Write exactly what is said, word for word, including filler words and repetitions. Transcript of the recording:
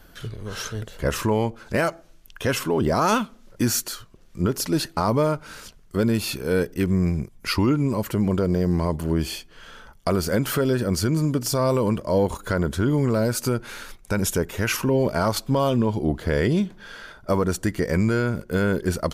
Cashflow, ja, Cashflow, ja, ist nützlich, aber wenn ich äh, eben Schulden auf dem Unternehmen habe, wo ich alles endfällig an Zinsen bezahle und auch keine Tilgung leiste, dann ist der Cashflow erstmal noch okay, aber das dicke Ende äh, ist absolut